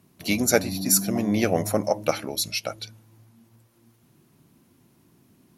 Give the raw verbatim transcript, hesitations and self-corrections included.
gegenseitige Diskriminierung von Obdachlosen statt.